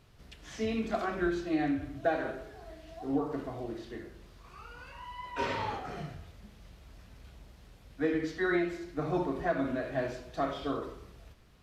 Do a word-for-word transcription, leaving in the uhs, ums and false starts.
seem to understand better the work of the Holy Spirit. They've experienced the hope of heaven that has touched earth.